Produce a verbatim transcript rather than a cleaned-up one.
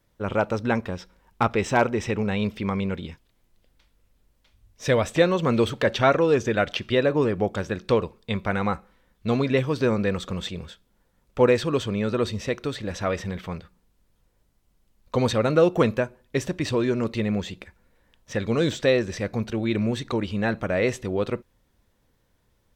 las ratas blancas, a pesar de ser una ínfima minoría. Sebastián nos mandó su cacharro desde el archipiélago de Bocas del Toro, en Panamá, no muy lejos de donde nos conocimos. Por eso los sonidos de los insectos y las aves en el fondo. Como se habrán dado cuenta, este episodio no tiene música. Si alguno de ustedes desea contribuir música original para este u otro